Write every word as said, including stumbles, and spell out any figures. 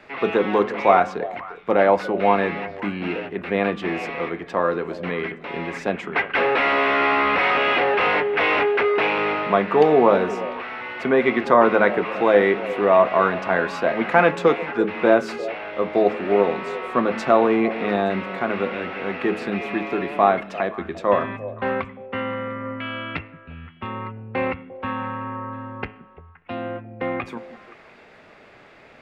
but that looked classic. But I also wanted the advantages of a guitar that was made in this century. My goal was to make a guitar that I could play throughout our entire set. We kind of took the best of both worlds, from a Tele and kind of a, a Gibson three thirty-five type of guitar.